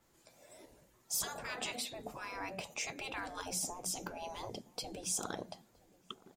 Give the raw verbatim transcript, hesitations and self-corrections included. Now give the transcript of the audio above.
Some projects require a contributor license agreement to be signed.